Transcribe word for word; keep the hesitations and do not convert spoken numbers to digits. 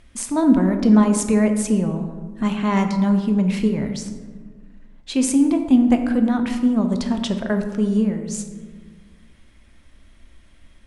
Slumbered in my spirit seal, I had no human fears. She seemed a thing that could not feel the touch of earthly years.